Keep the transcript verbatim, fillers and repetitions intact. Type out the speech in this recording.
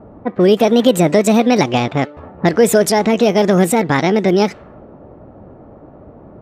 मैं पूरी करने की जद्दोजहद में लग गया था और कोई सोच रहा था कि अगर दो हज़ार बारह में दुनिया